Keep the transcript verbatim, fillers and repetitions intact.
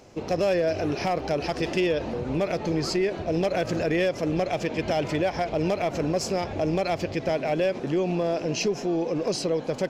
القضايا الحارقة الحقيقية: المرأة التونسية، المرأة في الأرياف، المرأة في قطاع الفلاحة، المرأة في المصنع، المرأة في قطاع الإعلام. اليوم نشوفوا الأسرة وتفكك